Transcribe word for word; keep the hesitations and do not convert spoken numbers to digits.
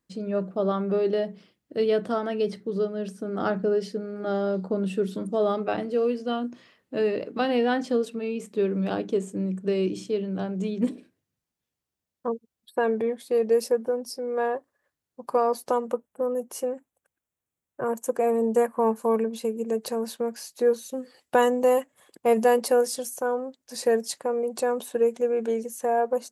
işin yok falan böyle e, yatağına geçip uzanırsın, arkadaşınla konuşursun falan. Bence o yüzden e, ben evden çalışmayı istiyorum ya, kesinlikle iş yerinden değil. Ama sen büyük şehirde yaşadığın için ve o kaostan bıktığın için artık evinde konforlu bir şekilde çalışmak istiyorsun. Ben de evden çalışırsam dışarı çıkamayacağım. Sürekli bir bilgisayar baş